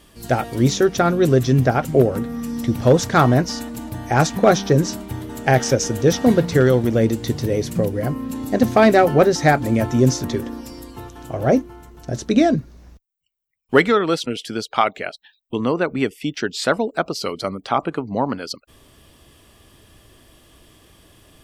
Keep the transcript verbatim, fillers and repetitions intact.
dot research on religion dot org to post comments, ask questions, access additional material related to today's program, and to find out what is happening at the Institute. All right, let's begin. Regular listeners to this podcast will know that we have featured several episodes on the topic of Mormonism.